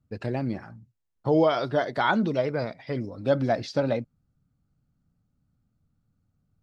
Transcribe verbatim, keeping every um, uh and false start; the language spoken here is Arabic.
ده كلام يعني. هو جا- جا عنده لعيبه حلوه، جاب لا اشترى لعيبه